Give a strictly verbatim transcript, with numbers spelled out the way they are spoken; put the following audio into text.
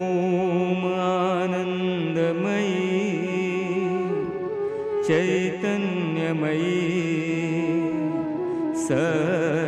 ओम आनंदमयी चैतन्यमयी स